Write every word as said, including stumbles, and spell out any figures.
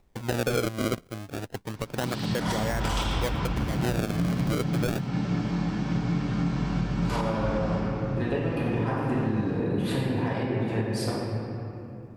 كنت فاكر انك بتشجع يعني وقتك الموضوع ده دايما كان بيحدد الفهم الحقيقي اللي كان بيسمعه.